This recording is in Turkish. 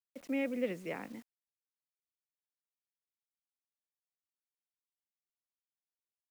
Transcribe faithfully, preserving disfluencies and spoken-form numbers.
etmeyebiliriz yani.